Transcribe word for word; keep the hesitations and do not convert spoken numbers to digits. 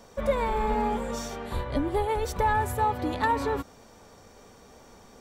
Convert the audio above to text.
Dich im Licht, das auf die Asche